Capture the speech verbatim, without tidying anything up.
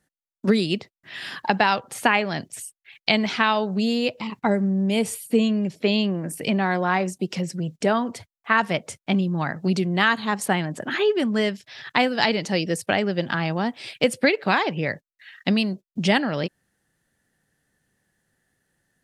read about silence and how we are missing things in our lives because we don't have it anymore. We do not have silence. And I even live, I live, I didn't tell you this, but I live in Iowa. It's pretty quiet here. I mean, generally.